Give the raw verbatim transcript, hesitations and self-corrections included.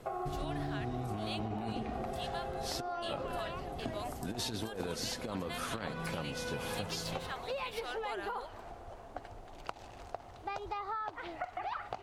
জোরহাট, লেকপুই, ডিমাপুর, ইম্ফল এবং This is where the scum of Frank comes to fester.